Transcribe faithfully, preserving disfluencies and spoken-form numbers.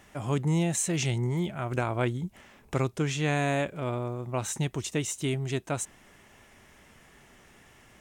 Hodně se žení a vdávají, protože uh, vlastně počítají s tím, že ta